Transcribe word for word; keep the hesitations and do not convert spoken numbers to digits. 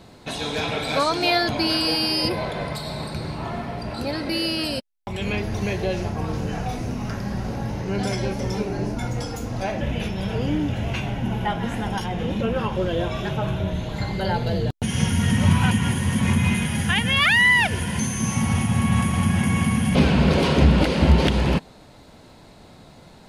Go Milby! Milby! May may medal na kami. May medal na kami. Tapos naka-ano? Ano ako na yan? Naka-balabal lang. Ano yan?